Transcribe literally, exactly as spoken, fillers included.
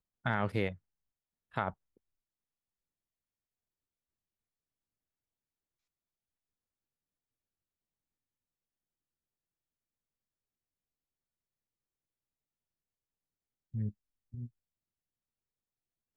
อ่าโอเคครับอืม